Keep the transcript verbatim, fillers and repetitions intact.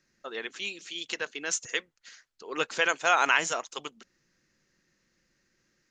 يعني في في كده في ناس تحب تقول لك فعلا فعلا انا عايز ارتبط